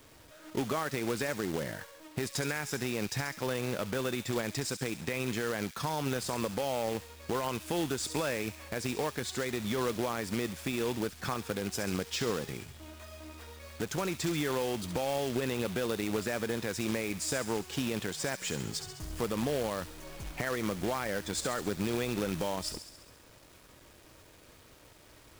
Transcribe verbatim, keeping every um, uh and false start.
Ugarte was everywhere. His tenacity in tackling, ability to anticipate danger, and calmness on the ball were on full display as he orchestrated Uruguay's midfield with confidence and maturity. The twenty-two-year-old's ball-winning ability was evident as he made several key interceptions. Furthermore, Harry Maguire, to start with New England boss